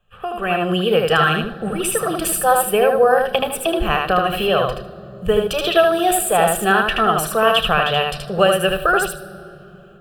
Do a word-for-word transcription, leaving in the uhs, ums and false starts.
Program lead at Dyn recently discussed their work and its impact on the field. The Digitally Assessed Nocturnal Scratch Project was the first